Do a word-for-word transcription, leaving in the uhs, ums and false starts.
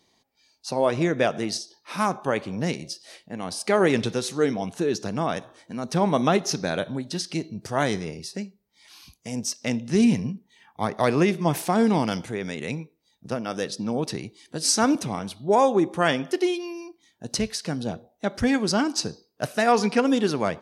So I hear about these heartbreaking needs, and I scurry into this room on Thursday night, and I tell my mates about it, and we just get and pray there, you see. And and then I, I leave my phone on in prayer meeting. I don't know if that's naughty, but sometimes while we're praying, da-ding, a text comes up. Our prayer was answered a thousand kilometres away.